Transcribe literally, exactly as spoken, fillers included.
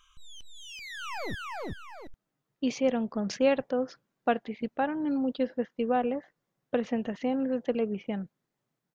Hicieron conciertos, participaron en muchos festivales, presentaciones de televisión.